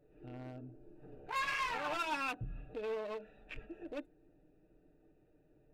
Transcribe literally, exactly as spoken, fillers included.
Um. Ah! Uh, what?